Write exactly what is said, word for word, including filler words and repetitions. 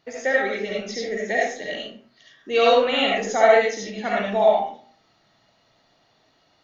everything to his destiny. The old man decided to become involved.